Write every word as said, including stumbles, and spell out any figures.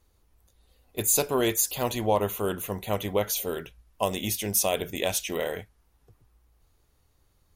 It separates County Waterford from County Wexford on the eastern side of the estuary.